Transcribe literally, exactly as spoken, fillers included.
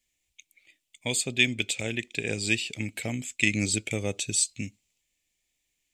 Außerdem beteiligte er sich am Kampf gegen Separatisten.